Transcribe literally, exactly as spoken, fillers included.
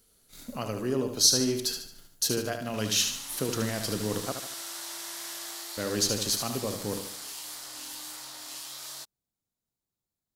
either real or perceived, to that knowledge filtering out to the broader public. Our research is funded by the broader